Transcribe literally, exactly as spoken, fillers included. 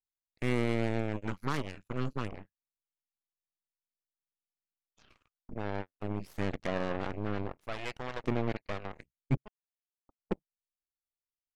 Eh, los mayas, fueron los mayas. No, ni cerca, de verdad. No, no, fallé como latinoamericano.